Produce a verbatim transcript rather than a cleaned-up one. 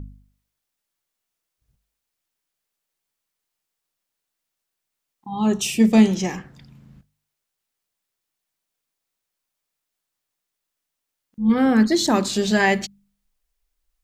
哦，区分一下。啊，这小知识还挺